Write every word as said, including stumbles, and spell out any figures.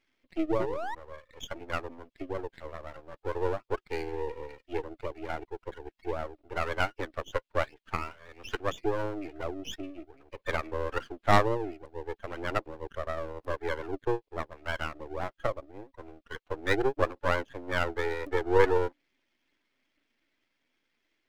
Montigua, una vez examinado en Montigua, lo trasladaron a Córdoba porque eh, vieron que había algo que revestía gravedad y entonces pues está en observación y en la U C I y bueno, esperando resultados y luego de esta mañana pues he declarado dos días de luto, la bandera medio alta también con un crespón negro, bueno pues en señal de, de duelo.